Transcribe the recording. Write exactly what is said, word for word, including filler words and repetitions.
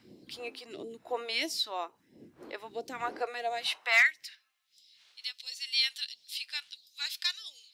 um pouquinho aqui no, no começo, ó. Eu vou botar uma câmera mais perto. E depois ele entra, fica, vai ficar no um.